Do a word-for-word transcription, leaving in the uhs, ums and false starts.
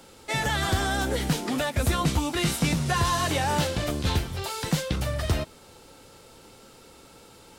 Una canción publicitaria.